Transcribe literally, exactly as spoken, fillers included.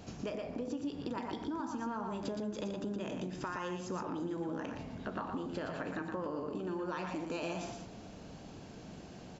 that that basically like ignore Singapore law of nature means anything that defies what we know like about nature. For example, you know, life and death.